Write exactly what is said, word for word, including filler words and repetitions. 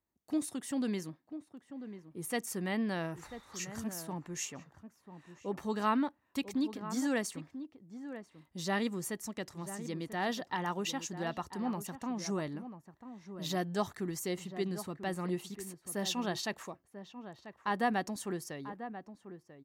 Construction de maisons. Construction de maisons. Et cette semaine, euh, Et cette je semaine, crains que ce soit un peu chiant. Un peu chiant. Au programme, technique, Au programme d'isolation. technique d'isolation. J'arrive au sept cent quatre-vingt-sixième étage à la recherche de l'appartement d'un certain Joël. J'adore que le C F U P ne soit pas un lieu fixe, ça change à chaque fois. Adam attend sur le seuil.